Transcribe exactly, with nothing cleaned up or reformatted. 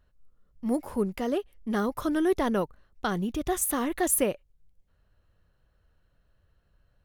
মোক সোনকালে নাওখনলৈ টানক। পানীত এটা শ্বাৰ্ক আছে।